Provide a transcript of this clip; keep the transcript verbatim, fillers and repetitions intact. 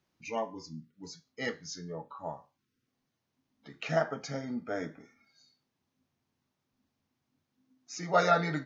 drunk with some, with some infants in your car, decapitating babies. See why y'all need to